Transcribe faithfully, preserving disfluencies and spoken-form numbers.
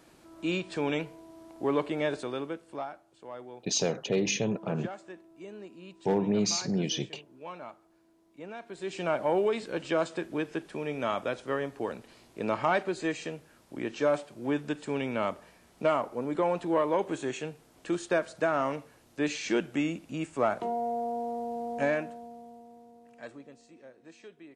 E tuning, we're looking at it's a little bit flat, so I will dissertation on Burmese music. One up. In that position, I always adjust it with the tuning knob. That's very important. In the high position, we adjust with the tuning knob. Now, when we go into our low position, two steps down, this should be E flat. And as we can see, uh, this should be